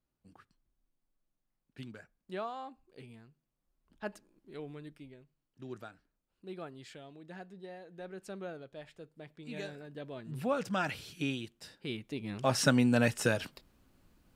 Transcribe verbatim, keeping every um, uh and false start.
Pingbe. Ja, igen. Hát jó, mondjuk igen. Durván. Még annyi sem amúgy, de hát ugye Debrecenből eleve Pestet megpingelni nagyjából annyi. Volt már hét. Hét, igen. Azt hiszem minden egyszer.